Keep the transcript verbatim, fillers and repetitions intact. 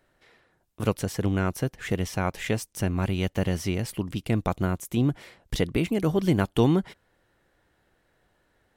V roce sedmnáct set šedesát šest se Marie Terezie s Ludvíkem patnáctým předběžně dohodli na tom,